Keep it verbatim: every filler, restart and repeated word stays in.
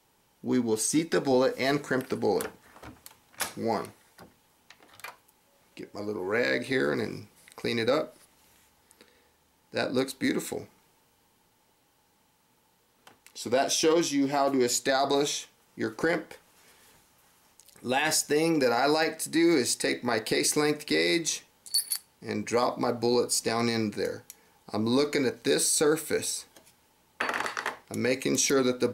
we will seat the bullet and crimp the bullet. One. Get my little rag here and then clean it up. That looks beautiful. So that shows you how to establish your crimp. Last thing that I like to do is take my case length gauge and drop my bullets down in there. I'm looking at this surface. I'm making sure that the